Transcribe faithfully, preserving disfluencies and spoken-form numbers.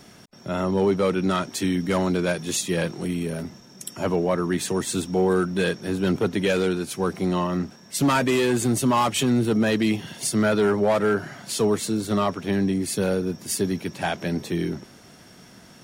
uh, but we voted not to go into that just yet. We uh, have a water resources board that has been put together that's working on some ideas and some options of maybe some other water sources and opportunities uh, that the city could tap into.